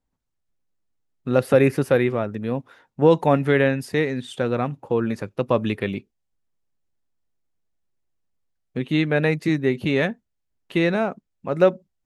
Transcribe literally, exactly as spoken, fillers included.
मतलब शरीफ से शरीफ आदमी हो, वो कॉन्फिडेंस से इंस्टाग्राम खोल नहीं सकता पब्लिकली। क्योंकि मैंने एक चीज देखी है कि ना, मतलब